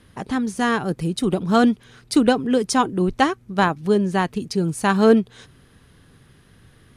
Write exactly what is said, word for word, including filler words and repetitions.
đã tham gia ở thế chủ động hơn, chủ động lựa chọn đối tác và vươn ra thị trường xa hơn.